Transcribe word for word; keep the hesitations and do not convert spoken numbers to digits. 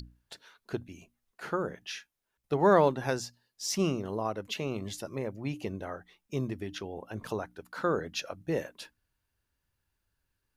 could be courage. The world has seen a lot of change that may have weakened our individual and collective courage a bit.